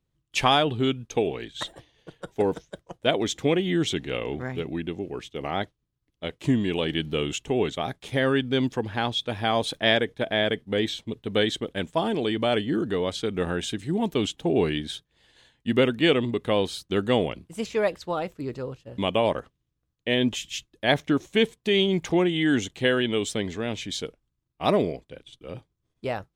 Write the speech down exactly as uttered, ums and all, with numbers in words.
childhood toys. For that was twenty years ago right. that we divorced, and I accumulated those toys. I carried them from house to house, attic to attic, basement to basement, and finally, about a year ago, I said to her, so if you want those toys, you better get them because they're going. Is this your ex-wife or your daughter? My daughter. And she, after fifteen, twenty years of carrying those things around, she said, I don't want that stuff. Yeah.